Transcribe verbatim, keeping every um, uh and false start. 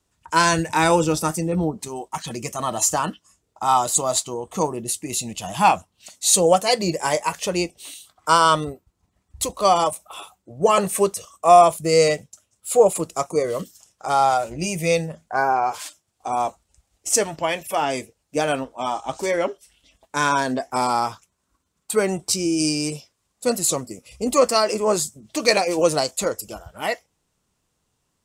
And I was just not in the mood to actually get another stand, uh, so as to crowd the space in which I have. So what I did, I actually um, took off one foot of the four foot aquarium, uh, leaving uh, uh, seven point five gallon uh, aquarium and uh, twenty, twenty something. In total, it was together, it was like thirty gallon, right?